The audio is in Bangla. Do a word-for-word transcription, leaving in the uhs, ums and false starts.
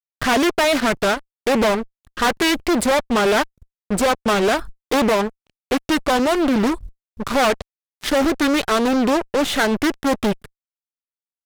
খালি পায়ে হাঁটা এবং হাতে একটি জপমালা জপমালা এবং একটি কমণ্ডলু ঘট সহ তুমি আনন্দ ও শান্তির প্রতীক।